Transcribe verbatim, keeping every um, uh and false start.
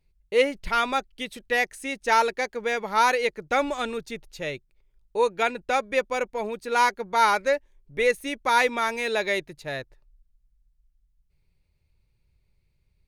एहि ठामक किछु टैक्सी चालकक व्यवहार एकदम अनुचित छैक। ओ गन्तव्य पर पहुँचलाक बाद बेसी पाइ माँगय लगैत छथि।